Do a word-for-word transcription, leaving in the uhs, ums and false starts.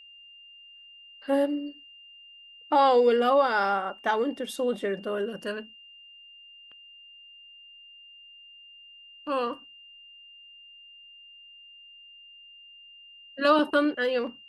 أم، اه واللي هو بتاع وينتر سولجر ده ولا whatever. اه اللي هو ثن ايوه.